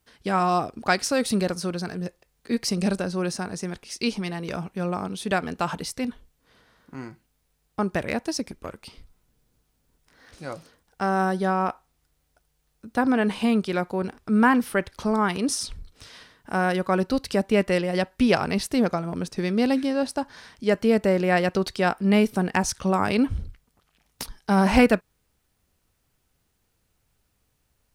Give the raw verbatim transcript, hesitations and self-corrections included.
Ja kaikessa yksinkertaisuudessaan, yksinkertaisuudessaan esimerkiksi ihminen, jo, jolla on sydämen tahdistin, mm. on periaatteessa kyborgi. Joo. Uh, ja tämmöinen henkilö kuin Manfred Clynes, uh, joka oli tutkija, tieteilijä ja pianisti, joka oli mun mielestä hyvin mielenkiintoista, ja tieteilijä ja tutkija Nathan S. Klein, uh, heitä